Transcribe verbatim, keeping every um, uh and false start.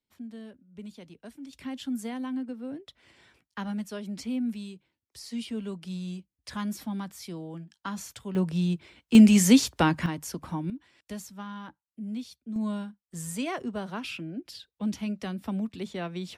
bin ich ja die Öffentlichkeit schon sehr lange gewöhnt. Aber mit solchen Themen wie Psychologie, Transformation, Astrologie in die Sichtbarkeit zu kommen, das war nicht nur sehr überraschend und hängt dann vermutlich ja, wie ich